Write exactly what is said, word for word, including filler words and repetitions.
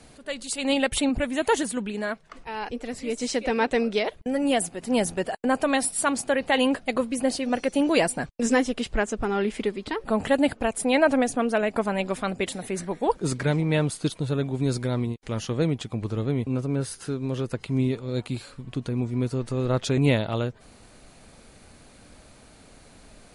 Tutaj dzisiaj najlepsi improwizatorzy z Lublina. A interesujecie się tematem gier? No niezbyt, niezbyt. Natomiast sam storytelling, jako w biznesie i w marketingu, jasne. Znacie jakieś prace pana Olifirowicza? Konkretnych prac nie, natomiast mam zalajkowany jego fanpage na Facebooku. Z grami miałem styczność, ale głównie z grami planszowymi czy komputerowymi. Natomiast może takimi, o jakich tutaj mówimy, to, to raczej nie, ale...